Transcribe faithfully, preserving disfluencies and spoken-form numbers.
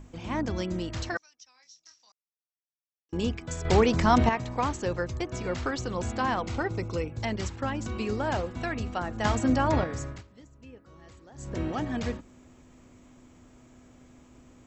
Handling meet turbocharged performance. Unique, sporty, compact crossover fits your personal style perfectly and is priced below thirty-five thousand dollars. This vehicle has less than one hundred